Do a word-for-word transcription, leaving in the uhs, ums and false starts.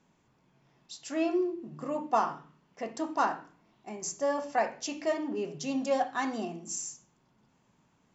Stream Grouper, Ketupat and Stir Fried Chicken with Ginger Onions